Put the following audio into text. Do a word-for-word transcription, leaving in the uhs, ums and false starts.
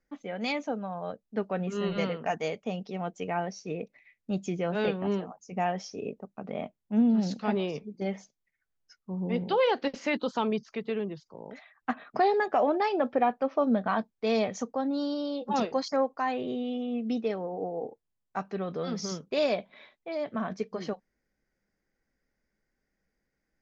ますよね。その、どこに住んでるかで天気も違うし、日常生活も違うし、とかで。うん、確かに。楽しいです。え、どうやって生徒さん見つけてるんですか？あ、これはなんかオンラインのプラットフォームがあって、そこに自己紹介ビデオをアップロードして、で、まあ自己紹介